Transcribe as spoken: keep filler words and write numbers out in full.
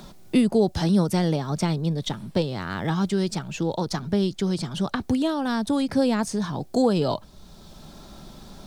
遇过朋友在聊家里面的长辈啊，然后就会讲说，哦，长辈就会讲说啊，不要啦，做一颗牙齿好贵哦。